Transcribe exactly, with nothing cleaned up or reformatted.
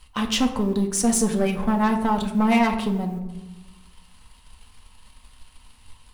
I chuckled excessively when I thought of my acumen.